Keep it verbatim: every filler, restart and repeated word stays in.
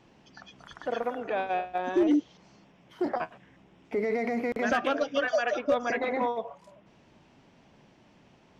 Serem guys. Oke oke oke oke. Sabar sabar merek Kiko merek Kiko.